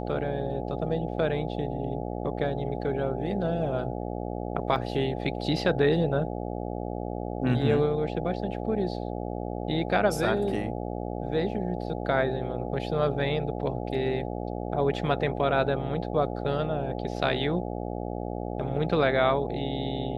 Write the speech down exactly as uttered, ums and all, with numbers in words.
história é totalmente diferente de qualquer anime que eu já vi, né? A, a parte fictícia dele, né? E eu, Uhum. eu gostei bastante por isso. E, cara, ver, Saquei. ver Jujutsu Kaisen, mano. Continua vendo, porque a última temporada é muito bacana, a que saiu. É muito legal. E